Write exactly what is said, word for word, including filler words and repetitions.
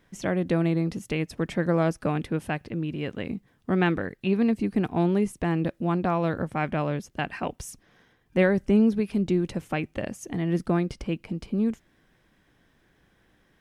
started donating to states where trigger laws go into effect immediately. Remember, even if you can only spend one dollar or five dollars, that helps. There are things we can do to fight this, and it is going to take continued